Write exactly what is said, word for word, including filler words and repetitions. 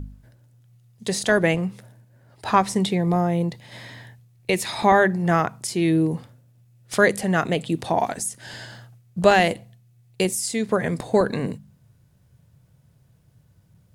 disturbing pops into your mind, it's hard not to, for it to not make you pause. But it's super important